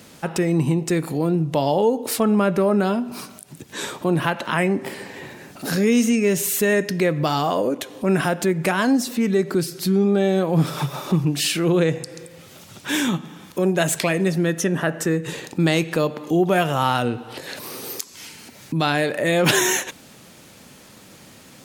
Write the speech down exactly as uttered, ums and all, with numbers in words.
hatte im Hintergrund Bauch von Madonna und hat ein riesiges Set gebaut und hatte ganz viele Kostüme und Schuhe. Und das kleine Mädchen hatte Make-up überall, weil er